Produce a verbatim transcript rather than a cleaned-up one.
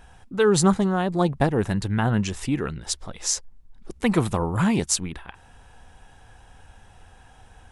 There is nothing I'd like better than to manage a theater in this place. But think of the riots we'd have.